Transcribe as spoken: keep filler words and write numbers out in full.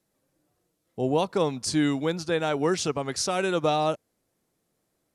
Well, welcome to Wednesday Night Worship. I'm excited about